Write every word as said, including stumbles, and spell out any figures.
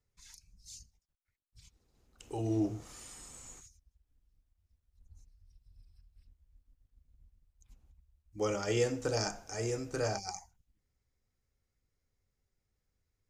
Uf. Bueno, ahí entra, ahí entra,